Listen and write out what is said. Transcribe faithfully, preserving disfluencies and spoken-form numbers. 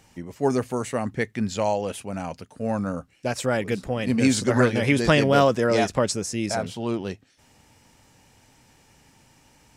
Before their first round pick, Gonzalez went out the corner. That's right. Was, good point. I mean, he was, good, really, he was playing they, well they, at the earliest yeah, parts of the season. Absolutely.